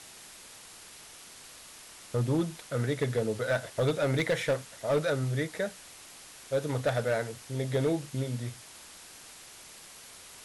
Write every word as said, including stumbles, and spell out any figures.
حدود أمريكا الجنوبية، حدود أمريكا الشم حدود أمريكا الولايات المتحدة يعني من الجنوب مين دي؟